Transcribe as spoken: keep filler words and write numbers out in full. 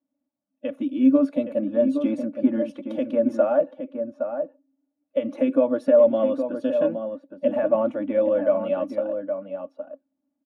If the Eagles can if convince Eagles Jason can Peters to Jason kick Peters inside, kick inside, and take over Seumalo's position, position, and have Andre Dillard on the outside. On the outside.